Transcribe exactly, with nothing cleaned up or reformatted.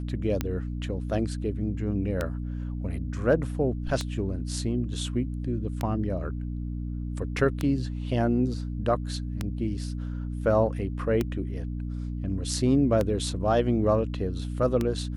together till Thanksgiving drew near, when a dreadful pestilence seemed to sweep through the farmyard. For turkeys, hens, ducks, and geese fell a prey to it, and were seen by their surviving relatives featherless